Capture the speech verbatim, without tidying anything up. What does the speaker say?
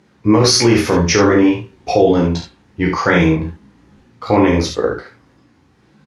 mostly from Germany, Poland, Ukraine, Königsberg.